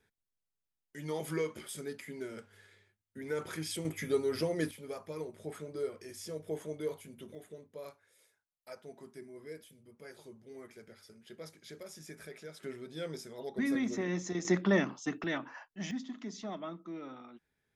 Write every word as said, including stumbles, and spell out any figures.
Une enveloppe, ce n'est qu'une une impression que tu donnes aux gens, mais tu ne vas pas en profondeur. Et si en profondeur, tu ne te confrontes pas à ton côté mauvais, tu ne peux pas être bon avec la personne. Je sais pas, ce que- je sais pas si c'est très clair ce que je veux dire, mais c'est vraiment comme Oui, ça que oui, je le vis. c'est c'est- c'est clair, c'est clair. Juste une question avant que euh,